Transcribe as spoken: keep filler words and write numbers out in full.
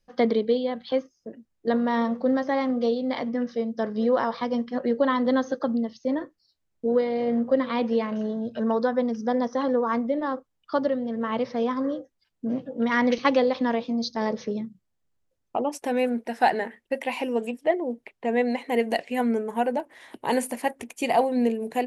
تدريبية، بحيث لما نكون مثلا جايين نقدم في انترفيو او حاجة نك- يكون عندنا ثقة بنفسنا، ونكون عادي يعني الموضوع بالنسبة لنا سهل، وعندنا قدر من المعرفة يعني م- عن الحاجة اللي احنا رايحين نشتغل فيها. خلاص تمام اتفقنا، فكرة حلوة جدا وتمام ان احنا نبدأ فيها من النهاردة. وانا استفدت كتير قوي من المكالمة